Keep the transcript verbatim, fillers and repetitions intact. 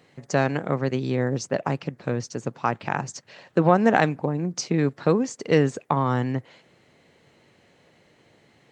done over the years that I could post as a podcast. The one that I'm going to post is on